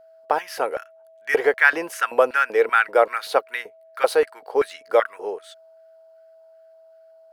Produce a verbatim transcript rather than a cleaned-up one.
तपाईसँग दीर्घकालीन सम्बन्ध निर्माण गर्न सक्ने कसैको खोजी गर्नुहोस्।